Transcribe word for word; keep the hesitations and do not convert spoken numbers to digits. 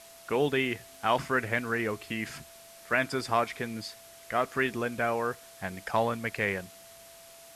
Goldie, Alfred Henry O'Keefe, Francis Hodgkins, Gottfried Lindauer, and Colin McKeon.